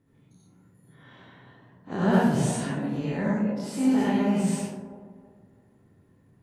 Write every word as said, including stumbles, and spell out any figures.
I love this time of year. It seems like it's